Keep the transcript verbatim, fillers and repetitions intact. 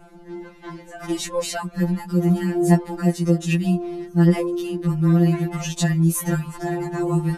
Wyszło się pewnego dnia zapukać do drzwi maleńkiej, ponurej wypożyczalni strojów karnawałowych.